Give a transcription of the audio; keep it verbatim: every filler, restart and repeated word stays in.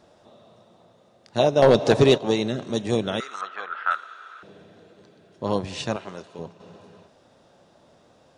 هذا هو التفريق بين مجهول العين ومجهول الحال، وهو في الشرح مذكور.